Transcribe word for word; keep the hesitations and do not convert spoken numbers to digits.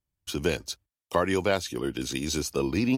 events. Cardiovascular disease is the leading